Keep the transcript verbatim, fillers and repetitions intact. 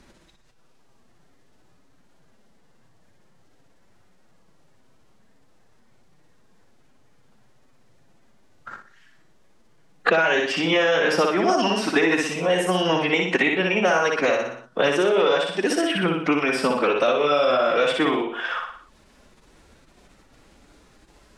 Cara, tinha. Eu só vi um anúncio dele assim, mas não, não vi nem trailer nem nada, cara. Mas eu, eu acho interessante o filme de premonição, cara. Eu tava. Eu acho que eu,